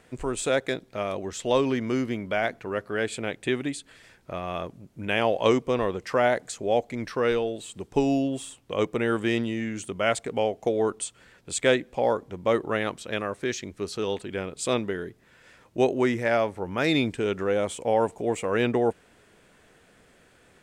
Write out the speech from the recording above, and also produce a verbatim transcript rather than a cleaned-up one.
For a second, uh, we're slowly moving back to recreation activities. Uh, now open are the tracks, walking trails, the pools, the open air venues, the basketball courts, the skate park, the boat ramps, and our fishing facility down at Sunbury. What we have remaining to address are, of course, our indoor